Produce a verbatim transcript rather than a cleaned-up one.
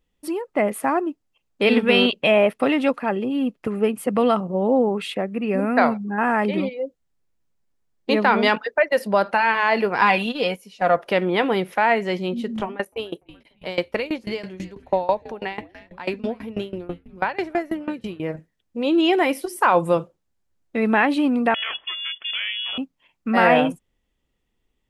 até, sabe? Ele Uhum. vem, é, folha de eucalipto, vem cebola roxa, Então, agrião, alho. e Eu então, vou. minha mãe faz isso, bota alho. Aí, esse xarope que a minha mãe faz, a gente Uhum. toma assim, é, três dedos do copo, né? Aí morninho, várias vezes no dia. Menina, isso salva. Eu imagino, ainda mais, É.